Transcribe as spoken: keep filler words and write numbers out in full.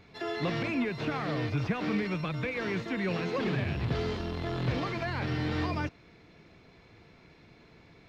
Lavinia Charles is helping me with my Bay Area studio. Let's look at that.